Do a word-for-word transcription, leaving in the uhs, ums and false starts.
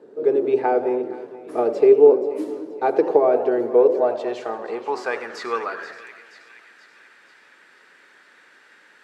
going to be having a table at the quad during both lunches from April second to eleventh.